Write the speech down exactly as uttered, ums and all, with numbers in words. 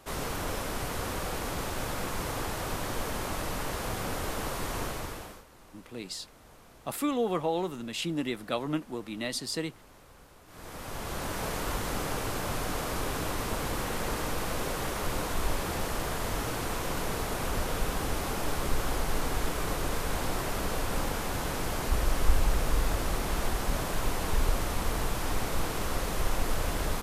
In place. A full overhaul of the machinery of government will be necessary.